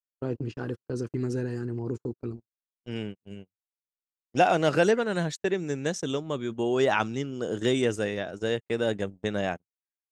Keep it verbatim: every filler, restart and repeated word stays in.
مش عارف كذا، في مزارع يعني معروفة والكلام إمم، إمم. لأ، أنا غالبًا أنا هاشتري من الناس اللي هُم بيبقوا إيه، عاملين غِيّة زي زي كده جنبنا يعني.